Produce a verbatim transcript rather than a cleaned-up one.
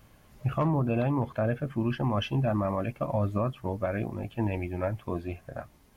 میخوام مدل‌های مختلف فروش ماشین در ممالک آزاد رو برای اونایی که نمیدونن توضیح بدم